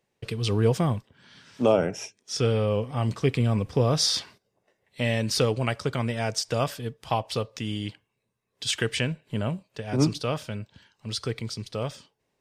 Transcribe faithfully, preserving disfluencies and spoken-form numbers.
like it was a real phone. Nice. So I'm clicking on the plus. And so when I click on the add stuff, it pops up the description, you know, to add mm-hmm. some stuff. And I'm just clicking some stuff.